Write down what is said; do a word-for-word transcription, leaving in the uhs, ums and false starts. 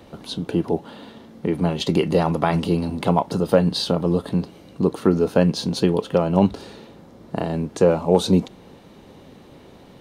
some people who've managed to get down the banking and come up to the fence to have a look and look through the fence and see what's going on. And uh, I also need